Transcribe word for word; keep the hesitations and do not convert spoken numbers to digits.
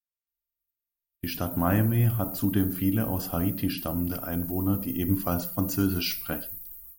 Die Stadt Miami hat zudem viele aus Haiti stammende Einwohner, die ebenfalls Französisch sprechen.